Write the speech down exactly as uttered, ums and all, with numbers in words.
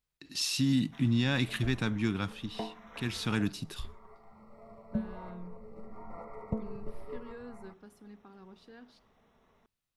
Si une I A écrivait ta biographie, quel serait le titre? euh, Une furieuse passionnée par la recherche